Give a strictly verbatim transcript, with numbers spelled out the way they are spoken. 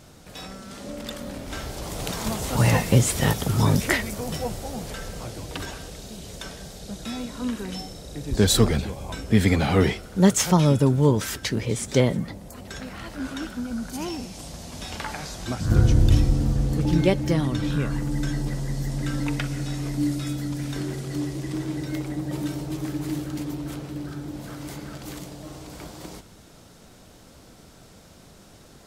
Where is that monk? They're Sogen, leaving in a hurry. Let's follow the wolf to his den. We haven't eaten in days. We can get down here.